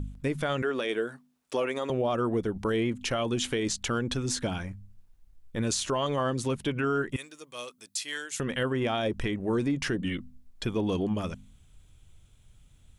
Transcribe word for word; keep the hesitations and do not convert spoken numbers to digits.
They found her later, floating on the water with her brave, childish face turned to the sky. And as strong arms lifted her into the boat, the tears from every eye paid worthy tribute to the little mother.